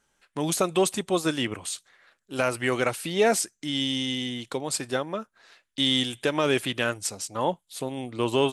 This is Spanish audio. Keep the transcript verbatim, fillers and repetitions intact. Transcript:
Me gustan dos tipos de libros, las biografías y, ¿cómo se llama? Y el tema de finanzas, ¿no? Son los dos